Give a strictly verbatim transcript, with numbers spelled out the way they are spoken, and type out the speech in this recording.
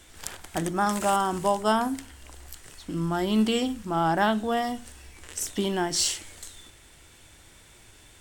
alimanga mboga, mahindi, maharagwe, spinach.